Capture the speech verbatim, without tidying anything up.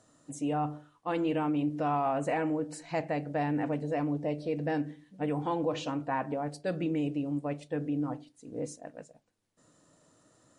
annyira, mint az elmúlt hetekben, vagy az elmúlt egy hétben nagyon hangosan tárgyalt többi médium, vagy többi nagy civil szervezet.